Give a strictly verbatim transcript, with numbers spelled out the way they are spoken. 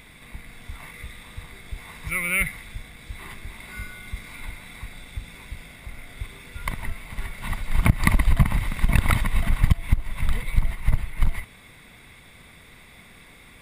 He's over there.